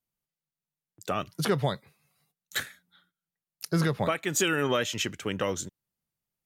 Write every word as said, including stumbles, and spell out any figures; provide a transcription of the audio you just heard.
Done. That's a good point. That's a good point. But considering the relationship between dogs and